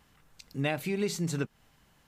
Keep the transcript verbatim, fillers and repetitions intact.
Now, if you listen to the